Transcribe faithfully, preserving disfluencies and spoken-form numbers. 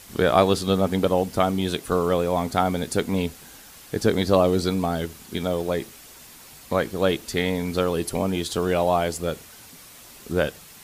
I listened to nothing but old time music for a really long time, and it took me, it took me till I was in my, you know, late, like late teens, early twenties to realize that, that